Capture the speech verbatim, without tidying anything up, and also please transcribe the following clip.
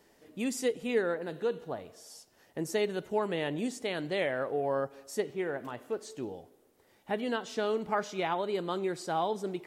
You sit here in a good place and say to the poor man, you stand there or sit here at my footstool. Have you not shown partiality among yourselves and